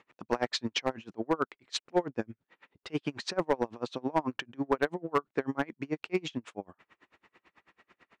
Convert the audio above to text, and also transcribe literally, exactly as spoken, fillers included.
The blacks in charge of the work explored them, taking several of us along to do whatever work there might be occasion for.